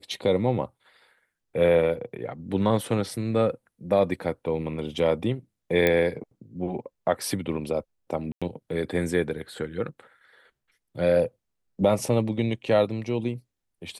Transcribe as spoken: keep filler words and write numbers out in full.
çıkarım ama e, ya bundan sonrasında daha dikkatli olmanı rica edeyim. E, bu aksi bir durum zaten. Bunu e, tenzih ederek söylüyorum. E, Ben sana bugünlük yardımcı olayım. İşte